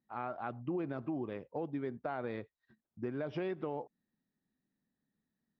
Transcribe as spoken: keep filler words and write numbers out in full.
ha, ha due nature, o diventare dell'aceto